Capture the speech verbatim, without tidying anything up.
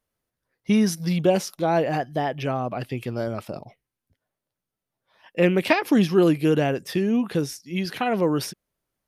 He's the best guy at that job, I think, in the N F L. And McCaffrey's really good at it too, because he's kind of a receiver.